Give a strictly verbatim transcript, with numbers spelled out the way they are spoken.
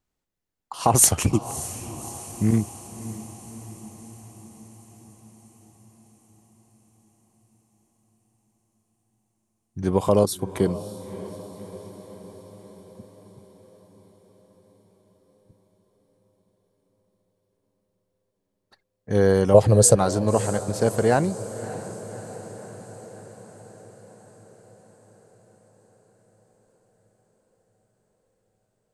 حصل. مم. يبقى خلاص فكنا. إيه لو احنا مثلا عايزين نروح هناك نسافر يعني.